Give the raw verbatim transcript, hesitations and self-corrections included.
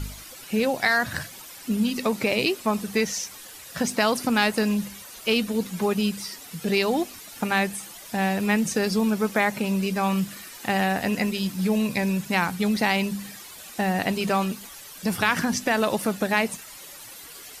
heel erg niet oké. Okay, want het is gesteld vanuit een able-bodied bril. Vanuit uh, mensen zonder beperking die dan uh, en, en die jong, en, ja, jong zijn. Uh, en die dan de vraag gaan stellen of we bereid